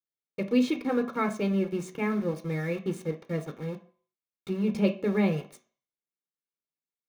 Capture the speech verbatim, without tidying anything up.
"If we should come across any of these scoundrels, Mary," he said presently, "do you take the reins."